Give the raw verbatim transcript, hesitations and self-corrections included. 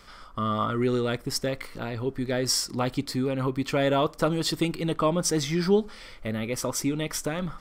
Uh, I really like this deck. I hope you guys like it too, and I hope you try it out. Tell me what you think in the comments as usual, and I guess I'll see you next time.